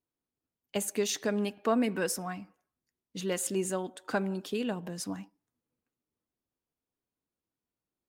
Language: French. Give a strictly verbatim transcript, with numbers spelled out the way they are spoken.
Est-ce que je communique pas mes besoins? Je laisse les autres communiquer leurs besoins.